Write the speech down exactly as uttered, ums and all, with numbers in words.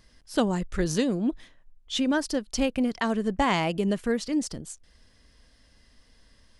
So I presume she must have taken it out of the bag in the first instance.